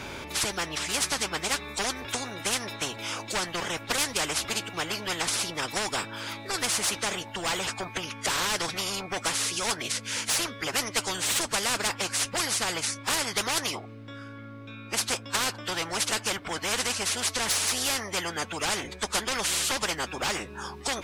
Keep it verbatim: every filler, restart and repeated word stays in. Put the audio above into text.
se manifiesta de manera contundente cuando reprende al espíritu maligno en la sinagoga. No necesita rituales complicados ni invocaciones. Simplemente con su palabra expulsa al, al demonio. Este acto demuestra que el poder de Jesús trasciende lo natural, tocando lo sobrenatural, con